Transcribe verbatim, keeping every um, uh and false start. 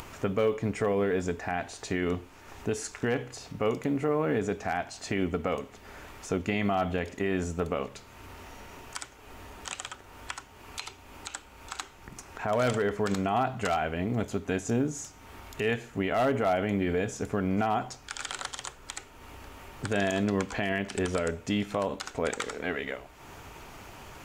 The boat controller is attached to, the script boat controller is attached to the boat. So game object is the boat. However, if we're not driving, that's what this is. If we are driving, do this. If we're not, then we're parent is our default player. There we go.